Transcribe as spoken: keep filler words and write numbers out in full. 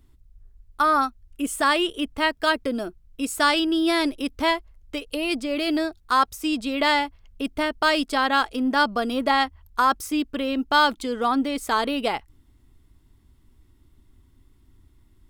हां ईसाई इत्थै घट्ट न ईसाई निं हैन इत्थै ते एह् जेह्ड़े न आपसी जेह्ड़ा ऐ इत्थै भाईचारा इं'दा बने दा ऐ आपसी प्रेम भाव च रौंह्दे सारे गै